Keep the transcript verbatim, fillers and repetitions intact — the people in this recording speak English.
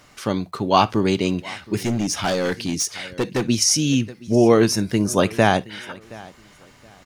from cooperating within these hierarchies, that, that we see wars and things like that.